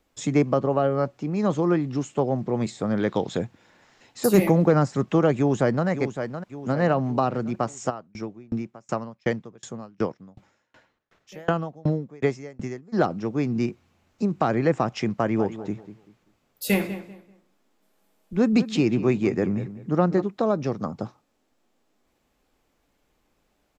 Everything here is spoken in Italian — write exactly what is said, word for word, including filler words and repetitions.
si debba trovare un attimino solo il giusto compromesso nelle cose. So che Sì. comunque è una struttura chiusa e non è che non era un bar di passaggio, quindi passavano cento persone al giorno. C'erano comunque i residenti del villaggio, quindi impari le facce, impari i volti. Sì. Due bicchieri puoi chiedermi durante tutta la giornata.